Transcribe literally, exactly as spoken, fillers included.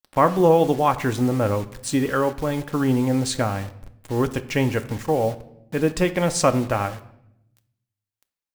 Far below, the watchers in the meadow could see the aeroplane careening in the sky, for with the change of control, it had taken a sudden dive.